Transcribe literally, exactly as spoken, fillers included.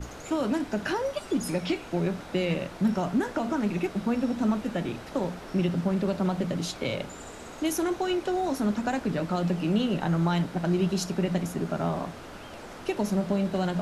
そう、なんか還元率が結構良くて、なんか、なんかわかんないけど結構ポイントが溜まってたり、ふと見るとポイントが溜まってたりして、で、そのポイントをその宝くじを買うときに、あの前、なんか値引きしてくれたりするから、結構そのポイントはなんか